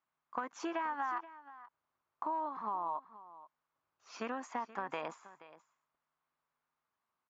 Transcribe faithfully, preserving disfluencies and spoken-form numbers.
こちらは広報城里です。